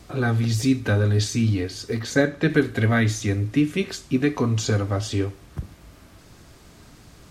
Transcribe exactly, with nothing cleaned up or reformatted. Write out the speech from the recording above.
la visita de les illes, excepte per treballs científics i de conservació.